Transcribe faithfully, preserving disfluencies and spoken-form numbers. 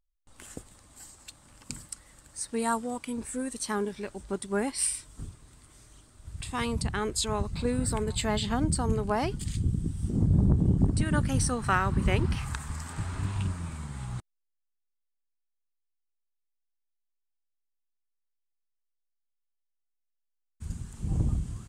So we are walking through the town of Little Budworth, trying to answer all the clues on the treasure hunt on the way. Doing okay so far, we think.